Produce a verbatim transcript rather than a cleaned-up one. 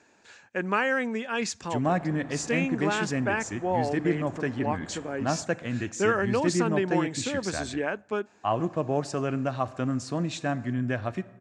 Cuma günü S and P beş yüz endeksi yüzde bir nokta yirmi üç, Nasdaq endeksi yüzde bir nokta yetmiş yükseldi. Avrupa borsalarında haftanın son işlem gününde hafif